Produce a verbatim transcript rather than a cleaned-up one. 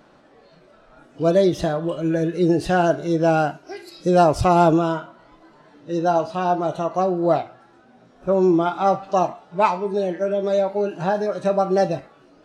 وليس الإنسان إذا إذا صام إذا صام تطوع ثم أفطر، بعض من العلماء يقول هذا يعتبر نذر،